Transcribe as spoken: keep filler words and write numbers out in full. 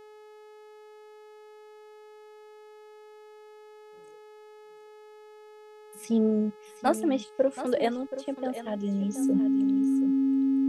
Sim. Nossa, mas que profundo. Eu não tinha pensado nisso.